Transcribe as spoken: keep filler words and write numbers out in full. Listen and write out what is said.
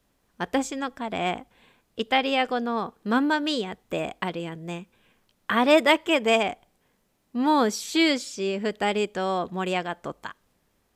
私の彼、イタリア語のマンマミーヤってあるやんね。あれだけでもう終始ふたりと盛り上がっとった。